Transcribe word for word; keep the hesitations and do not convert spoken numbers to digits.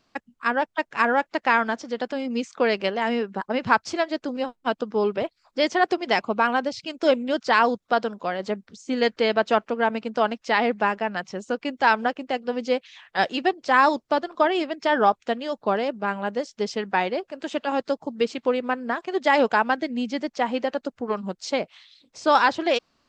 আরো একটা আরো একটা কারণ আছে যেটা তুমি মিস করে গেলে। আমি ভা- আমি ভাবছিলাম যে তুমি হয়তো বলবে যে এছাড়া তুমি দেখো বাংলাদেশ কিন্তু এমনিও চা উৎপাদন করে, যে সিলেটে বা চট্টগ্রামে কিন্তু অনেক চায়ের বাগান আছে। তো কিন্তু আমরা কিন্তু একদমই যে ইভেন চা উৎপাদন করে, ইভেন চা রপ্তানিও করে বাংলাদেশ দেশের বাইরে, কিন্তু সেটা হয়তো খুব বেশি পরিমাণ না। কিন্তু যাই হোক, আমাদের নিজেদের চাহিদাটা তো পূরণ হচ্ছে। সো আসলে